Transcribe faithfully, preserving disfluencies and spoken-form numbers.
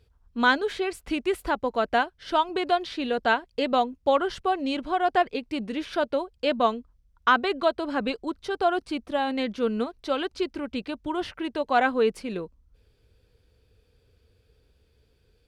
মানুষের স্থিতিস্থাপকতা, সংবেদনশীলতা এবং পরস্পর নির্ভরতার একটি দৃশ্যত এবং আবেগগতভাবে উচ্চতর চিত্রায়নের জন্য চলচ্চিত্রটিকে পুরস্কৃত করা হয়েছিল।